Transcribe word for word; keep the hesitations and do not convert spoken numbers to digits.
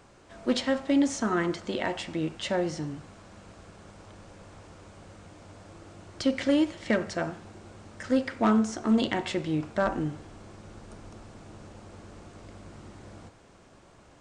which have been assigned the attribute chosen. To clear the filter, click once on the Attribute button.